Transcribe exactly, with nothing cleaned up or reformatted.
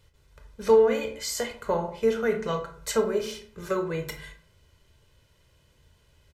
Ddwy seco hirhoedlog tywyll fywyd.